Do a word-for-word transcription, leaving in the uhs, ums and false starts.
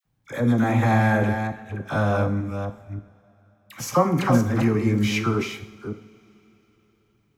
and then I had um, some kind of video game shirt